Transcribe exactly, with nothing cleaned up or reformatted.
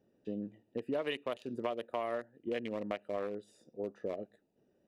If you have any questions about the car, any one of my cars or truck,